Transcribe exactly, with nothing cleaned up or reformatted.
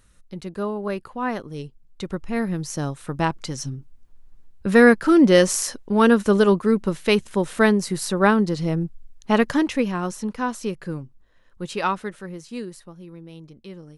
and to go away quietly to prepare himself for baptism. Verecundus, one of the little group of faithful friends who surrounded him, had a country house in Cassiacum, which he offered for his use while he remained in Italy.